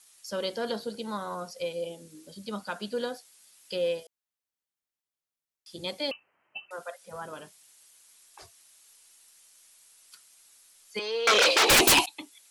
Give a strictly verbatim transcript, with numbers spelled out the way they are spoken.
sobre todo los últimos, eh, los últimos capítulos, que Jinete me parece bárbaro. Sí.